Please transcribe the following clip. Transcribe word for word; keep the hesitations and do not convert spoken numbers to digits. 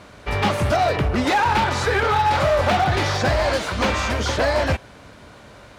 Постой, я живой, шелест ночью, шелест.